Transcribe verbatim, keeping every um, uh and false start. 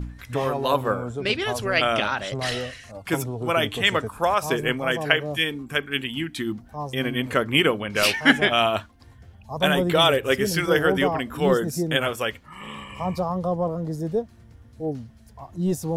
Door lover. Maybe that's where I got it. Because uh, when I came across it and when I typed in typed it into YouTube in an incognito window, uh, and I got it, like as soon as I heard the opening chords, and I was like,